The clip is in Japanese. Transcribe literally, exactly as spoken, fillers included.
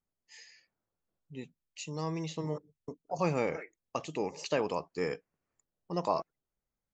で、ちなみにその、あはいはい。あ、ちょっと聞きたいことあって、まあなんか、